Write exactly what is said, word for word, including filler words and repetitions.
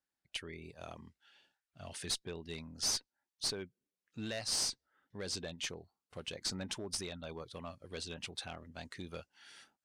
factory, um, office buildings, so less residential projects. And then towards the end, I worked on a, a residential tower in Vancouver,